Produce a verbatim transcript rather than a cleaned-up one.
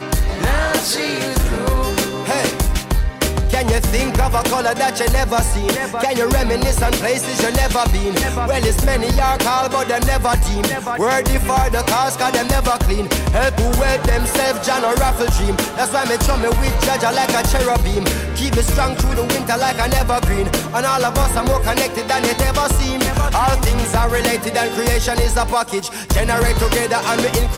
Now see you through. Hey, can you think of a color that you never seen? Never can you reminisce on places you never been? Never. Well, it's many are called but them never team. Never. Worthy for the cause cause them never clean. Help who help themselves, John or raffle dream. That's why me chum me with Jaja like a cherubim. Keep me strong through the winter like an evergreen. And all of us are more connected than it ever seemed. All things are related and creation is a package. Generate together and we increase.